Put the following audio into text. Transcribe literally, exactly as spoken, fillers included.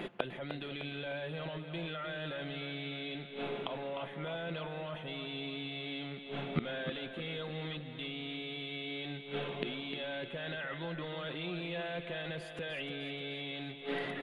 الحمد لله رب العالمين الرحمن الرحيم مالك يوم الدين إياك نعبد وإياك نستعين